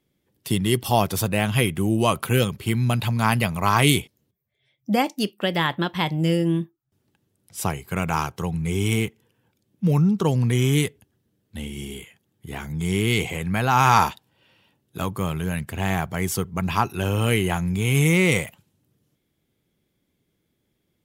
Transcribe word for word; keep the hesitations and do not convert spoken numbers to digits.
ทีนี้พ่อจะแสดงให้ดูว่าเครื่องพิมพ์มันทำงานอย่างไรแดดหยิบกระดาษมาแผ่นหนึ่งใส่กระดาษตรงนี้หมุนตรงนี้นี่อย่างนี้เห็นไหมล่ะแล้วก็เลื่อนแคร่ไปสุดบรรทัดเลยอย่างนี้